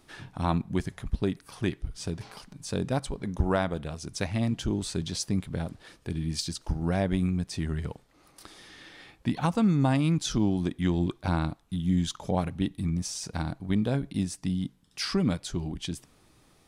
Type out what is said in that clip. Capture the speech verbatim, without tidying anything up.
um, with a complete clip. So, the, so that's what the grabber does. It's a hand tool, so just think about that it is just grabbing material. The other main tool that you'll uh, use quite a bit in this uh, window is the trimmer tool, which is